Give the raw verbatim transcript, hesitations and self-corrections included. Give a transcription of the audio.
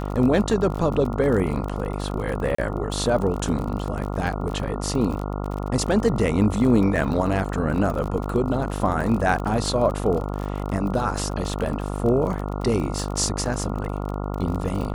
and went to the public burying place where there were several tombs like that which I had seen. I spent the day in viewing them one after another, but could not find that I sought for, and thus I spent four days successively in vain.